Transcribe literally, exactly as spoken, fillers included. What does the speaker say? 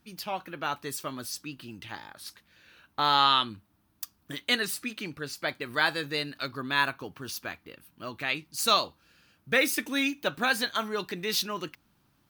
be talking about this from a speaking task. Um, in a speaking perspective rather than a grammatical perspective, okay? So, basically, the present unreal conditional, the